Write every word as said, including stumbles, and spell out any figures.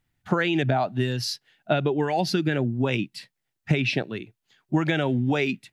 praying about this, uh, but we're also going to wait patiently. We're going to wait